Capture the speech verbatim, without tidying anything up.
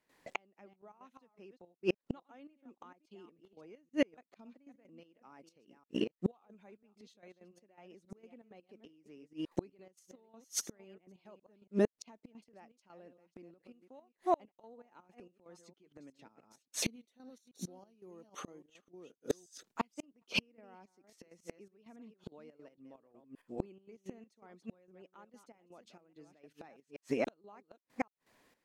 and a raft of people, not only from I T employers, but companies that need I T. What I'm hoping to show them today is we're going to make it easy. We're going to source, screen, and help them tap into that talent they've been looking for, and all we're asking for is to give them a chance. Can you tell us why your approach works? I think the key to our success is we have an employer-led model. We listen to our employers and we understand what challenges they face. But like